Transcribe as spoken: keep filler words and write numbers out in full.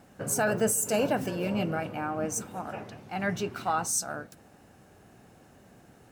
So the state of the union right now is hard. Energy costs are